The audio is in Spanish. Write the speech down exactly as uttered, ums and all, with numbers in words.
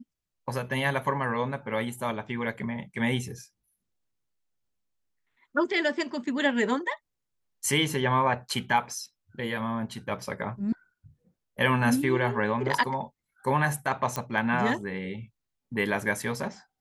O sea, tenía la forma redonda, pero ahí estaba la figura que me, que me dices. ¿No ustedes lo hacían con figuras redondas? Sí, se llamaba chitaps, le llamaban chitaps acá. Mm, Eran unas figuras Mira, redondas, ac- como, como unas tapas ¿ya? aplanadas de, de las gaseosas.